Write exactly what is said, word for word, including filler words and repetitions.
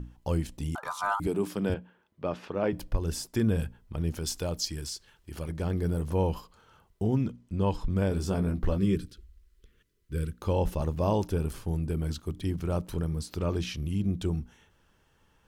AfD gerufene Befreit Palästina Manifestations die vergangene Woche und noch mehr seinen planiert. Der Co-Verwalter von dem Exekutivrat von dem australischen Judentum,